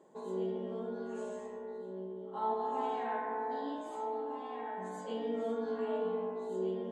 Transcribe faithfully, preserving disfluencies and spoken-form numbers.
single higher, all higher, knees higher, single higher, single